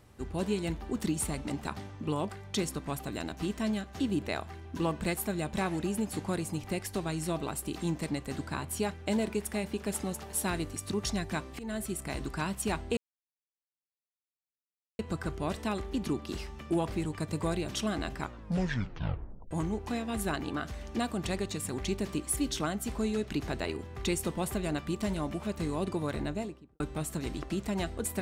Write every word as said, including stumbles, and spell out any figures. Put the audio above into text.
Podijeljen u tri segmenta. Blog, često postavljana pitanja i video. Blog predstavlja pravu riznicu korisnih tekstova iz oblasti internet edukacija, energetska efikasnost, savjeti stručnjaka, finansijska edukacija, E P K portal i drugih. U okviru kategorija članaka možete onu koja vas zanima, nakon čega će se učitati svi članci koji joj pripadaju. Često postavljana pitanja obuhvataju odgovore na veliki broj postavljenih pitanja od strane